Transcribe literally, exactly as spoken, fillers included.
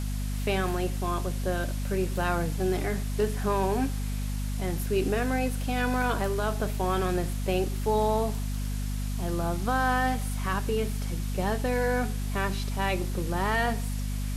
family font with the pretty flowers in there. This home and sweet memories camera. I love the font on this. Thankful, I love us, happiest together, hashtag blessed.